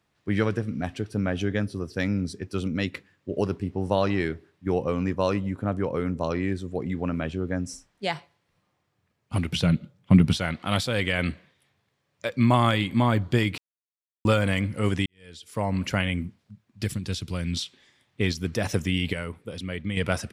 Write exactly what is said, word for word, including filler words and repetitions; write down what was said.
But if you have a different metric to measure against other things, it doesn't make what other people value your only value. You can have your own values of what you want to measure against. Yeah. one hundred percent. one hundred percent. And I say again, my my big learning over the years from training different disciplines is the death of the ego that has made me a better